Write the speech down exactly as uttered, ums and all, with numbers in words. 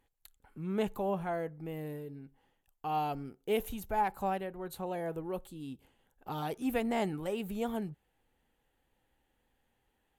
Mecole Hardman, um, if he's back, Clyde Edwards-Helaire, the rookie, uh, even then, Le'Veon